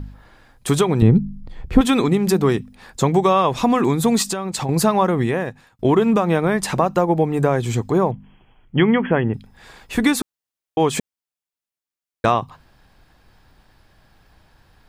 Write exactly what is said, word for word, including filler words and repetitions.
조정우님, 표준 운임제 도입. 정부가 화물 운송시장 정상화를 위해 옳은 방향을 잡았다고 봅니다 해주셨고요. 육육사이님, 휴게소